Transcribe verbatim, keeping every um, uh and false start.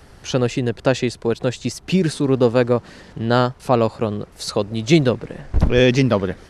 przenosiny ptasiej społeczności z Pirsu Rudowego na falochron wschodni. Dzień dobry. Dzień dobry.